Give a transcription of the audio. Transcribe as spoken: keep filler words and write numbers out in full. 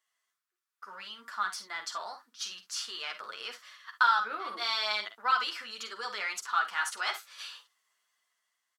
Green Continental G T, I believe. Um, and then Robbie, who you do the Wheel Bearings podcast with,